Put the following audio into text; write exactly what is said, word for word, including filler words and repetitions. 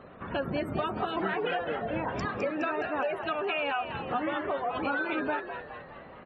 Because this barcode right here, it's going to have a barcode on here.